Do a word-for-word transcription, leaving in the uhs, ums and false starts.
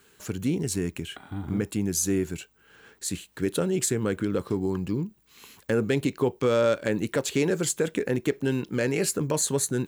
verdienen, zeker, uh-huh. met die zever. Ik zeg, ik weet dat niet. Ik zeg, maar ik wil dat gewoon doen. En dan ben ik op... Uh, en ik had geen versterker. En ik heb een, mijn eerste bas was een